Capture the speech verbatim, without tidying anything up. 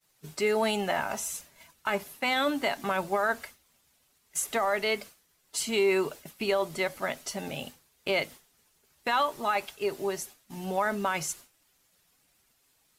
doing this, I found that my work started to feel different to me. It felt like it was more my